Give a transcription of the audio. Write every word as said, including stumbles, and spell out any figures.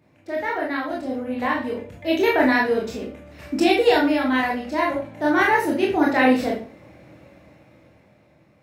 છતાં બનાવવો જરૂરી લાગ્યો એટલે બનાવ્યો છે, જેથી અમે અમારા વિચારો તમારા સુધી પહોંચાડી શકીએ।